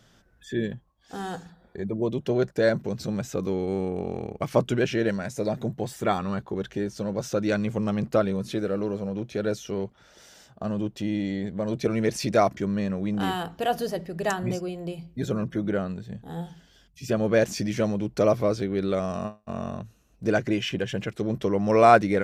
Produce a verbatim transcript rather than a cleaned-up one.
Sì. Eh. E dopo tutto quel tempo, insomma, è stato... ha fatto piacere, ma è stato anche un po' strano, ecco, perché sono passati anni fondamentali, considera, loro sono tutti adesso, hanno tutti, vanno tutti all'università più o meno, quindi Ah, però tu sei il più mi grande, s- quindi. io sono il più grande, sì. Eh. Ci siamo persi, diciamo, tutta la fase quella ah, della crescita, cioè a un certo punto l'ho mollati, che